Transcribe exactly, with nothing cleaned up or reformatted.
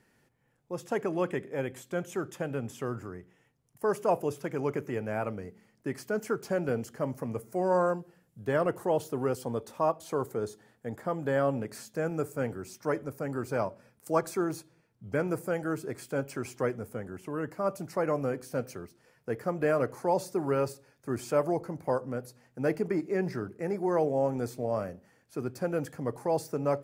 Let's take a look at, at extensor tendon surgery. First off, let's take a look at the anatomy. The extensor tendons come from the forearm down across the wrist on the top surface and come down and extend the fingers, straighten the fingers out. Flexors bend the fingers, extensors straighten the fingers. So we're going to concentrate on the extensors. They come down across the wrist through several compartments, and they can be injured anywhere along this line. So the tendons come across the knuckle